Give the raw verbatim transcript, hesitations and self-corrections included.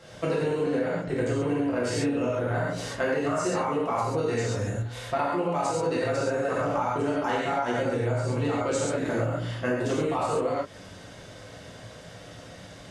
देखने को मिलेगा, ठीक है, जो मैंने प्राइवेसी में ब्लर करना है एंड यहाँ से आप लोग पासवर्ड को देख सकते हैं। और आप लोग पासवर्ड को देखना चाहते हैं यहाँ पर आपको जो आई का आइकन दिखेगा, सिंपली आपको इसका क्लिक करना एंड जो भी पासवर्ड होगा